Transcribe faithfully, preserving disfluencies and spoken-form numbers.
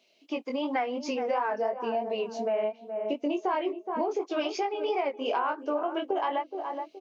कितनी नई चीज़ें आ जाती हैं बीच में, कितनी सारी वो सिचुएशन ही नहीं रहती, आप दोनों बिल्कुल अलग अलग